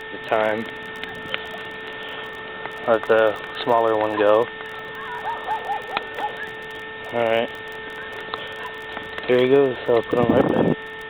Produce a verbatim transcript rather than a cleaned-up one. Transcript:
the time. Let the smaller one go. Alright. Here he goes. I'll put him right back.